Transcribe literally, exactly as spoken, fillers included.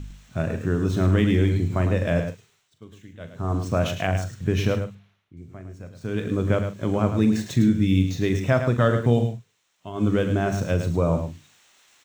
Uh, if you're listening on radio, you can find it at spokestreet.com slash ask bishop. You can find this episode and look up, and we'll have links to the today's Catholic article on the Red Mass as well.